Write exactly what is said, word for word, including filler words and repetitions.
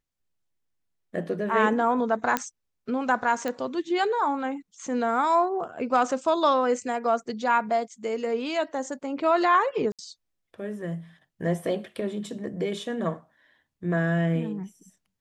É toda Ah, vez? não, não dá pra, não dá pra ser todo dia, não, né? Senão, igual você falou, esse negócio do diabetes dele aí, até você tem que olhar isso. Pois é. Não é sempre que a gente deixa, não. Hum. Mas.